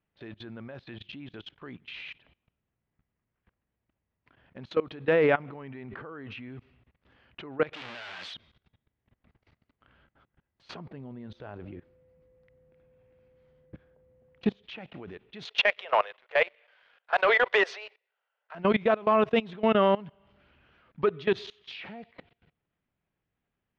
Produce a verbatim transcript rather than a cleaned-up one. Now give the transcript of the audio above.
It's in the message Jesus preached. And so today I'm going to encourage you to recognize something on the inside of you. Just check with it. Just check in on it, okay? I know you're busy. I know you got a lot of things going on. But just check